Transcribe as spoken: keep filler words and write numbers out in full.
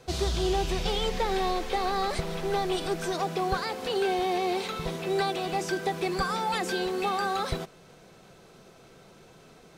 投げ出した手も足も